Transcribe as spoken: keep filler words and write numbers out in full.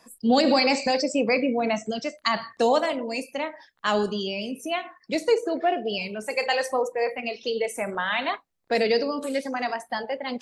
Muy buenas noches, Ivette, y buenas noches a toda nuestra audiencia. Yo estoy súper bien, no sé qué tal les fue a ustedes en el fin de semana, pero yo tuve un fin de semana bastante tranquilo.